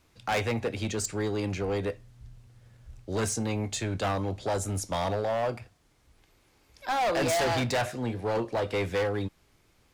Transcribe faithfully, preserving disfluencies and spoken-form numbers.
I think that he just really enjoyed listening to Donald Pleasant's monologue. Oh, and yeah. And so he definitely wrote, like, a very